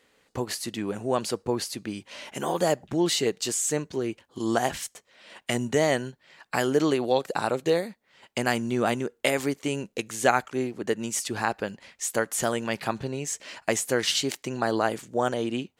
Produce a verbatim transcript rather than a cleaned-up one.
supposed to do and who I'm supposed to be. And all that bullshit just simply left. And then I literally walked out of there and I knew, I knew everything exactly what that needs to happen. Start selling my companies. I start shifting my life one eighty.